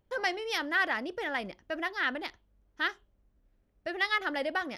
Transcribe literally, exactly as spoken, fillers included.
ทำไมไม่มีอำนาจอ่ะนี่เป็นอะไรเนี่ยเป็นพนักงานปะเนี่ยฮะเป็นพนักงานทำอะไรได้บ้างเนี่ย